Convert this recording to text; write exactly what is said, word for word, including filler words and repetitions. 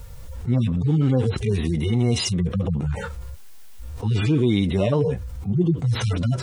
необдуманное воспроизведение себе подобных. Лживые идеалы будут насаждаться